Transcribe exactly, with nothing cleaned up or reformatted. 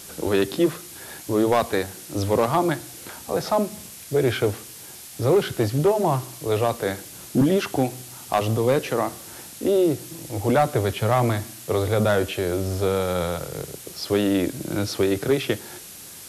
вояків, воювати з ворогами, але сам вирішив залишитись вдома, лежати у ліжку аж до вечора і гуляти вечорами, розглядаючи з своєї, своєї криші